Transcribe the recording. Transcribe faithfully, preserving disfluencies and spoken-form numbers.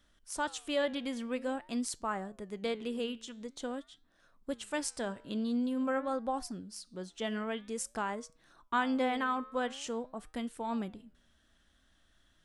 Such fear did his rigor inspire that the deadly hate of the church, which festered in innumerable bosoms, was generally disguised under an outward show of conformity.